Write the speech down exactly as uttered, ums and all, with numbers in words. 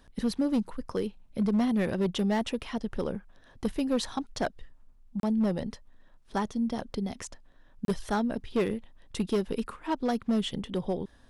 It was moving quickly, in the manner of a geometric caterpillar, the fingers humped up one moment, flattened out the next. The thumb appeared to give a crab-like motion to the whole.